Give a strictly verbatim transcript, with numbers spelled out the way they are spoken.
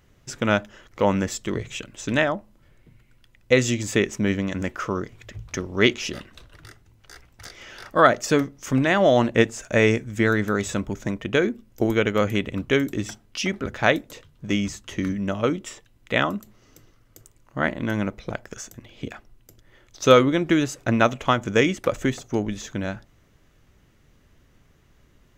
It's going to go in this direction. So now, as you can see, it's moving in the correct direction. All right, so from now on, it's a very, very simple thing to do. All we've got to go ahead and do is duplicate these two nodes down. All right, and I'm going to plug this in here. So we're going to do this another time for these, but first of all, we're just going to